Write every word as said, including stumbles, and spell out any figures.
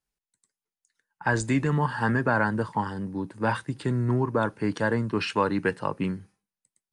از دید ما همه برنده خواهند بود وقتی که نور بر پیکر این دشواری بتابیم.